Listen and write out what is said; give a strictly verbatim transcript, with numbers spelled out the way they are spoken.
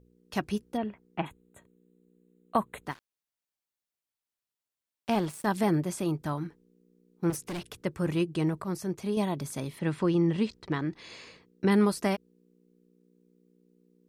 Kapitel ett. Okta. Elsa vände sig inte om. Hon sträckte på ryggen och koncentrerade sig för att få in rytmen, men måste